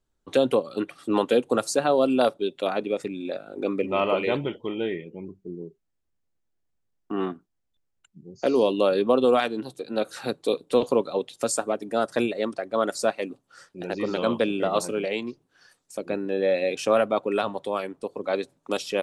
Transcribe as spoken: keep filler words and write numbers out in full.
انتوا انتوا في منطقتكم نفسها ولا بت- عادي بقى في ال- جنب لا لا، الكليه؟ جنب الكلية جنب الكلية. امم. حلو بس. والله، برضه الواحد انك إنك ت- تخرج او تتفسح بعد الجامعه تخلي الايام بتاع الجامعه نفسها حلوه. احنا كنا لذيذة، اه، جنب فكرة القصر الواحد. العيني، فكان الشوارع بقى كلها مطاعم، تخرج عادي تتمشى